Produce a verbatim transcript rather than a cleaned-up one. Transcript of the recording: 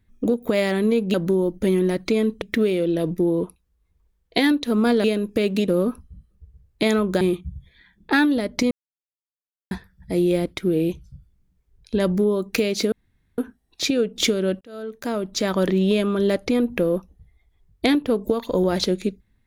gukwero ni labor openyo latin pi tweyo labor. Ento mala gin pegi do en ogange. An latin aye atwe. Labor okeco ci ocodo tol ka ocako ryemo latin to ento gwok owaco ki